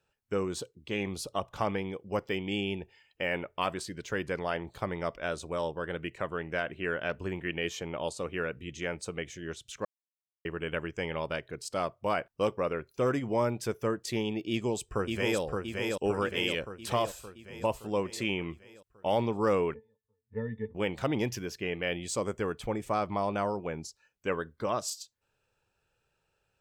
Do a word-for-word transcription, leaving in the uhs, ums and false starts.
those games upcoming, what they mean, and obviously the trade deadline coming up as well. We're going to be covering that here at Bleeding Green Nation, also here at B G N, so make sure you're subscribed, favorited everything, and all that good stuff. But look, brother, thirty-one to thirteen, Eagles prevail, Eagles prevail over prevail, a prevail, tough prevail, Buffalo prevail, team prevail, prevail, on the road. Very good win. Coming into this game, man, you saw that there were twenty-five mile an hour winds. There were gusts